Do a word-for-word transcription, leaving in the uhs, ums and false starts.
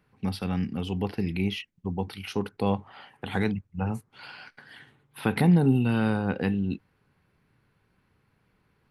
مثلا ضباط الجيش، ضباط الشرطة، الحاجات دي كلها. فكان ال ال